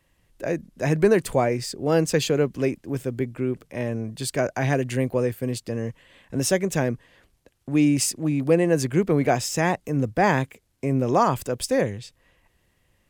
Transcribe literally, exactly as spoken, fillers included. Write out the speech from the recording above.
I, I had been there twice. Once I showed up late with a big group and just got I had a drink while they finished dinner. And the second time, we we went in as a group and we got sat in the back in the loft upstairs.